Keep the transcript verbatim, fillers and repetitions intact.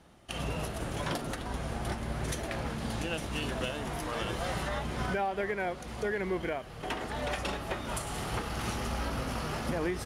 You have to get your bag before that. No, they're gonna they're gonna move it up. Yeah, at least.